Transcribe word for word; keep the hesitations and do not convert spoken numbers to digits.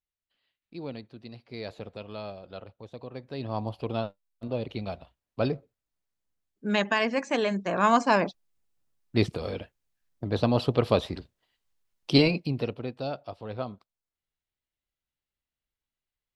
Y bueno, y tú tienes que acertar la, la respuesta correcta y nos vamos turnando a ver quién gana, ¿vale? Me parece excelente. Vamos a ver. Listo, a ver. Empezamos súper fácil. ¿Quién interpreta a Forrest Gump?